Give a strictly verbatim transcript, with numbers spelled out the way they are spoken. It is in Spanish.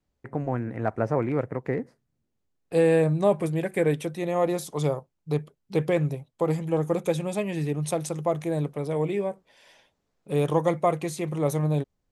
como en, en la Plaza Bolívar, creo que es. Eh, no, pues mira que de hecho tiene varias, o sea, dep- depende. Por ejemplo, recuerdo que hace unos años hicieron salsa al parque en la Plaza de Bolívar, eh, rock al parque siempre lo hacen en el